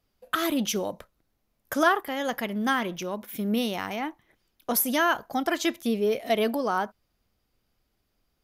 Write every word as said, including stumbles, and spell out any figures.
are job. Clar că ăla care n-are job, femeia aia, o să ia contraceptive regulat,